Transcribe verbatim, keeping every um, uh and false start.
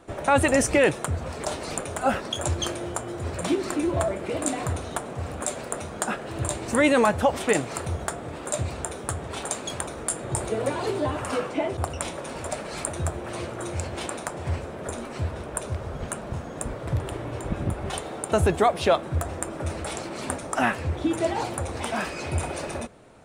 How's it this good? Uh, you two are a good match. Uh, it's reading my top spin. The rally lasted ten. That's a drop shot. Uh, Keep it up.